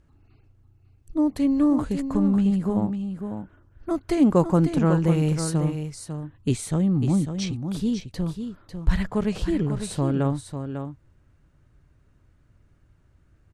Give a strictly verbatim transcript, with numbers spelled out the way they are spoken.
No te enojes, no te conmigo. enojes conmigo. No tengo no control, tengo de, control eso. de eso. Y soy muy, y soy chiquito, muy chiquito para corregirlo, para corregirlo solo. solo.